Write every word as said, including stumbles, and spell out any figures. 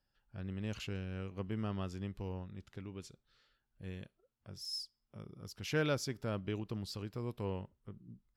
אני מניח שרבים מהמאזינים פה נתקלו בזה. אז, אז, אז קשה להשיג את הבהירות המוסרית הזאת, או